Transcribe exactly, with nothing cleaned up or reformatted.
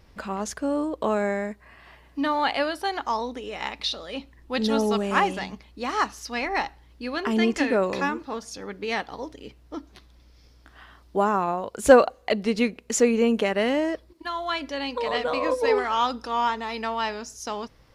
Costco or? No, it was in Aldi actually, which no was surprising. Way. Yeah, swear it. You wouldn't I think a go. composter would be at Aldi. Wow. So did you? So you didn't get it? No, I didn't get oh, it no. because they were all gone. I know I was so